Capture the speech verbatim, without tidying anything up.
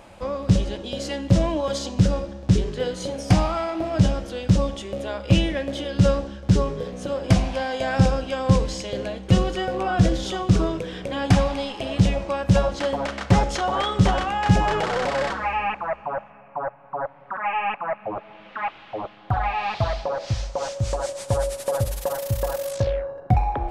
你这一线动我心口，沿着线索摸到最后，却早已人去楼空。所以应该要有谁来堵在我的胸口？哪有你一句话造成的冲动？